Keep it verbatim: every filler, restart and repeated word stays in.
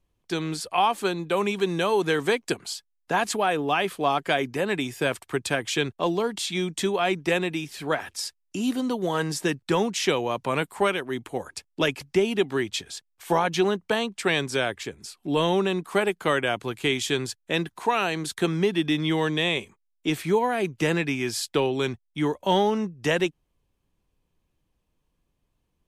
Victims often don't even know they're victims. That's why LifeLock Identity Theft Protection alerts you to identity threats, even the ones that don't show up on a credit report, like data breaches, fraudulent bank transactions, loan and credit card applications, and crimes committed in your name. If your identity is stolen, your own dedicated